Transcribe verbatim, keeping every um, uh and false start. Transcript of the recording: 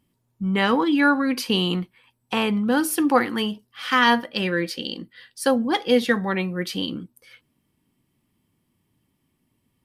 Know your routine, and most importantly, have a routine. So what is your morning routine?